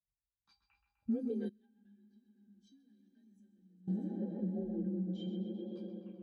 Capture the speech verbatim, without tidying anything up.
Robin